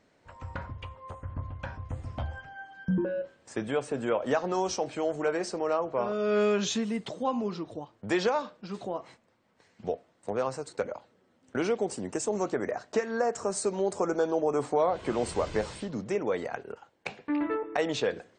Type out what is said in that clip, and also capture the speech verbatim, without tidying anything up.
C'est dur, c'est dur. Yarno, champion, vous l'avez ce mot-là ou pas? euh, J'ai les trois mots, je crois. Déjà? Je crois. Bon, on verra ça tout à l'heure. Le jeu continue. Question de vocabulaire. Quelle lettre se montre le même nombre de fois que l'on soit perfide ou déloyal? Allez, Michel.